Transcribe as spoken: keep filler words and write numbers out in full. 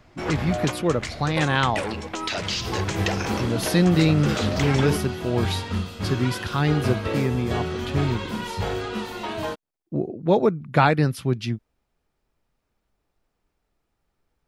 if you could sort of plan out, you know, sending the enlisted force to these kinds of P M E opportunities, what would guidance would you